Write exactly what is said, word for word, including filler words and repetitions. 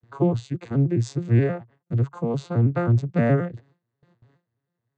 Of course it can be severe, but of course I'm bound to bear it.